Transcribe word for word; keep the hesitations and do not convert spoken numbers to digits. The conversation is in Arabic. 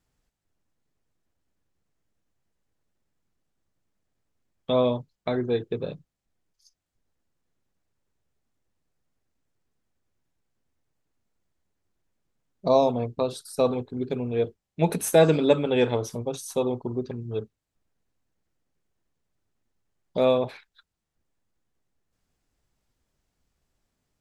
اه، حاجة زي كده يعني. اه، ما ينفعش تستخدم الكمبيوتر من غيرها. ممكن تستخدم اللاب من غيرها، بس ما ينفعش تستخدم الكمبيوتر من غيرها. اه.